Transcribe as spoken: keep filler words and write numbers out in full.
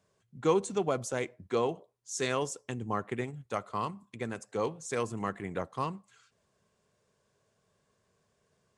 Go to the website go sales and marketing dot com. Again, that's go sales and marketing dot com.